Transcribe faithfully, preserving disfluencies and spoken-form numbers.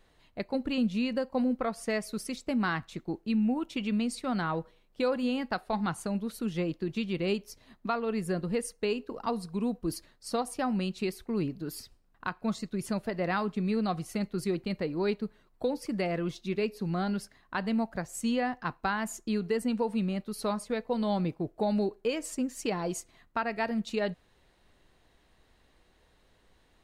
É compreendida como um processo sistemático e multidimensional que orienta a formação do sujeito de direitos, valorizando respeito aos grupos socialmente excluídos. A Constituição Federal de mil novecentos e oitenta e oito considera os direitos humanos, a democracia, a paz e o desenvolvimento socioeconômico como essenciais para garantir a